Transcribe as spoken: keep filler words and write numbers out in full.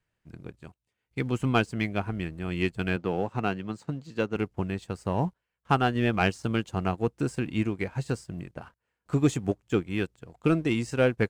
있는 거죠. 이게 무슨 말씀인가 하면요. 예전에도 하나님은 선지자들을 보내셔서 하나님의 말씀을 전하고 뜻을 이루게 하셨습니다. 그것이 목적이었죠. 그런데 이스라엘 백